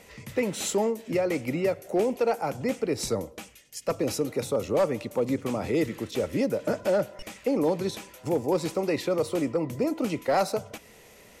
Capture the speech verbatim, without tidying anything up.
Tem som e alegria contra a depressão. Você está pensando que é só jovem que pode ir para uma rave e curtir a vida? Uh-uh. Em Londres, vovôs estão deixando a solidão dentro de casa